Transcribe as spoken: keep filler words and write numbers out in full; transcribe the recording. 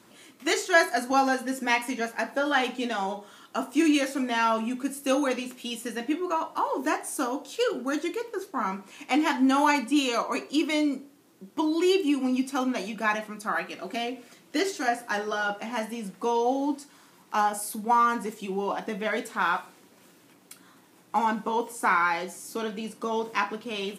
This dress as well as this maxi dress, I feel like, you know, a few years from now, you could still wear these pieces and people go, oh, that's so cute. Where'd you get this from? And have no idea or even believe you when you tell them that you got it from Target, okay? This dress I love. It has these gold uh, swans, if you will, at the very top on both sides. Sort of these gold appliques.